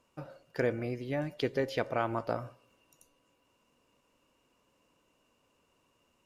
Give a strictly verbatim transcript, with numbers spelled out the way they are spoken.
κρεμμύδια και τέτοια πράματα.